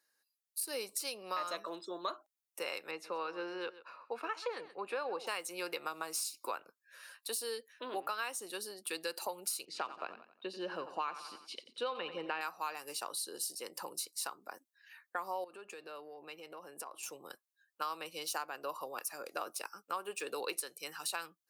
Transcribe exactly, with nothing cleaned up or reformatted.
最近吗？还在工作吗？对，没错，就是我发现，我觉得我现在已经有点慢慢习惯了。就是我刚开始就是觉得通勤上班就是很花时间，就是每天大概花两个小时的时间通勤上班，然后我就觉得我每天都很早出门，然后每天下班都很晚才回到家，然后就觉得我一整天好像